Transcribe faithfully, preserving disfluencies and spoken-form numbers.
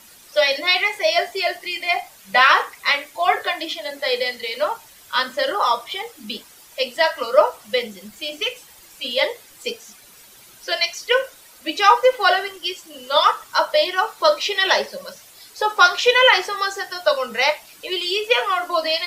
So ಎನ್ಹೈಡ್ರಸ್ A L C L three ಇದೆ, dark and cold condition ಅಂತ ಇದೆ ಅಂದ್ರೆ ಏನು? Answer option B, ಹೆಕ್ಸಾಕ್ಲೋರೋ benzene C six C L six. So next, which of the following is not a pair of functional isomers? So functional isomers ಅಂತ ತಗೊಂಡ್ರೆ ನೀವು ಇಲ್ಲಿ ಈಸಿಯಾಗಿ ನೋಡ್ಬೋದು, ಏನು